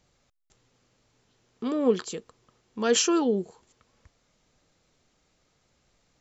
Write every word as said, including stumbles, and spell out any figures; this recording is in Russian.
мультик большой ух